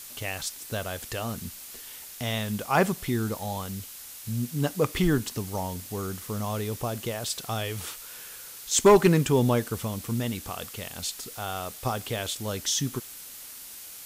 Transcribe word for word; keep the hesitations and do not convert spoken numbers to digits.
podcasts that I've done. And I've appeared on, n- appeared's the wrong word for an audio podcast. I've spoken into a microphone for many podcasts, uh, podcasts like Super